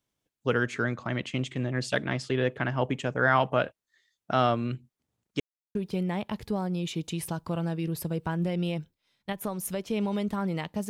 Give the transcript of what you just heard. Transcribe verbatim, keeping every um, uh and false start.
literature and climate change can intersect nicely to kind of help each other out. But um, yeah. Najaktuálnejšie čísla koronavírusovej pandémie. Na celom svete je momentálne nakazených